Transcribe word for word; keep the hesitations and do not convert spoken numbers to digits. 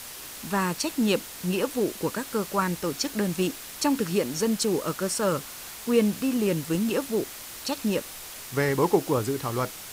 và trách nhiệm, nghĩa vụ của các cơ quan, tổ chức, đơn vị trong thực hiện dân chủ ở cơ sở, quyền đi liền với nghĩa vụ, trách nhiệm. Về bố cục của dự thảo luật,